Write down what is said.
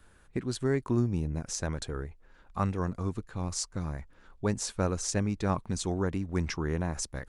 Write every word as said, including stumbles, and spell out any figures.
It was very gloomy in that cemetery, under an overcast sky, whence fell a semi-darkness already wintry in aspect.